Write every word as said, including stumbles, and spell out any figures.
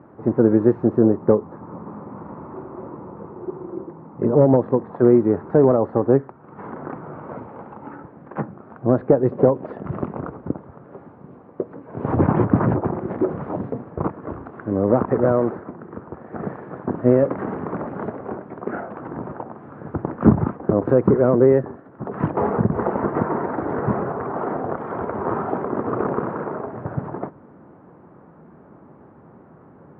For the resistance in this duct. It almost looks too easy. I'll tell you what else I'll do. Let's get this duct and we'll wrap it round here. I'll take it round here.